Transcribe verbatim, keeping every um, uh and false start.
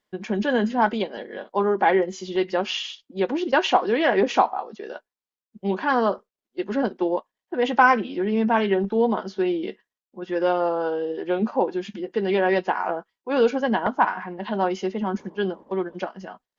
纯正的金发碧眼的人，欧洲白人其实也比较也不是比较少，就是越来越少吧，我觉得我看到也不是很多，特别是巴黎，就是因为巴黎人多嘛，所以我觉得人口就是比变得越来越杂了。我有的时候在南法还能看到一些非常纯正的欧洲人长相，